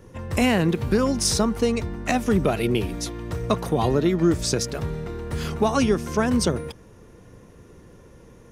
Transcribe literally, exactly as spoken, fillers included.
and build something everybody needs, a quality roof system. While your friends are